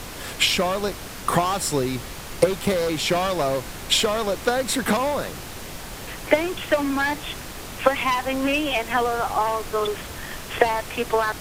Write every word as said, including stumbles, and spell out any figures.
Charlotte Crossley, a k a. Charlo. Charlotte, thanks for calling. Thanks so much for having me, and hello to all those sad people out there.